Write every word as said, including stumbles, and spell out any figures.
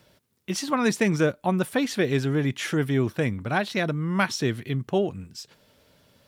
It's just one of those things that on the face of it is a really trivial thing, but actually had a massive importance.